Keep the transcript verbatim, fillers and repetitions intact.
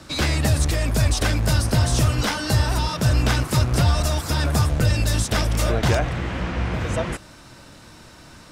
Jedes Kind, wenn stimmt, dass das schon alle haben, dann vertrau doch einfach blind, ist doch okay.